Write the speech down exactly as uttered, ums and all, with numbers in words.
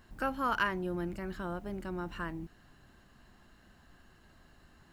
ก็พออ่านอยู่เหมือนกันค่ะว่าเป็นกรรมพันธุ์